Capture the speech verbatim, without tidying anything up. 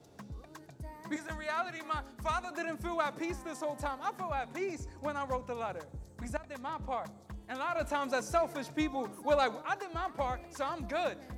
Because in reality, my Father didn't feel at peace this whole time. I felt at peace when I wrote the letter because I did my part. And a lot of times as selfish people, we're like, I did my part, so I'm good.